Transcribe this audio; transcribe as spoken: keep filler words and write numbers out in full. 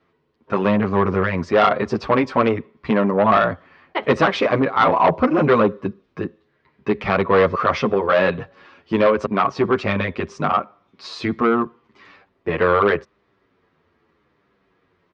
The Land of Lord of the Rings. Yeah, it's a twenty twenty Pinot Noir. It's actually, I mean, I'll, I'll put it under like the, the the category of crushable red. You know, it's not super tannic. It's not super bitter. It's